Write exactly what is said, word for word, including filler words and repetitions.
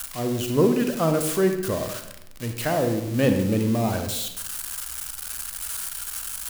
I was loaded on a freight car and carried many, many miles.